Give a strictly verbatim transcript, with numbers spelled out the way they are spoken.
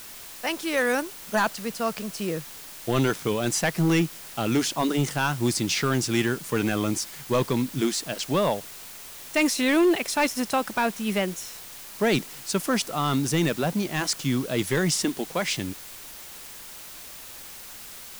Thank you, Jeroen. Glad to be talking to you. Wonderful. And secondly, uh, Loes Andringa, who is insurance leader for the Netherlands. Welcome, Loes, as well. Thanks, Jeroen. Excited to talk about the event. Great. So first, um, Zeynep, let me ask you a very simple question.